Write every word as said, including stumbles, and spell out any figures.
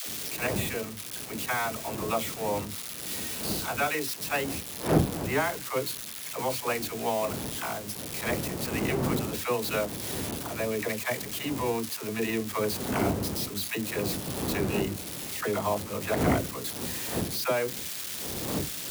connection we can on the Lush one, and that is to take the output of oscillator one and connect it to the input of the filter, and then we're going to connect the keyboard to the MIDI input and some speakers to the three and a half mil jack output. So